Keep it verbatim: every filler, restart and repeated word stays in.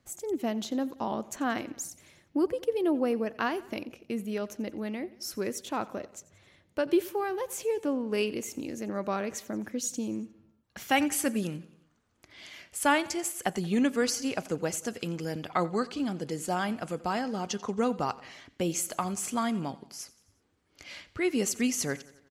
Best invention of all times. We'll be giving away what I think is the ultimate winner, Swiss chocolate. But before, let's hear the latest news in robotics from Christine. Thanks, Sabine. Scientists at the University of the West of England are working on the design of a biological robot based on slime molds. Previous research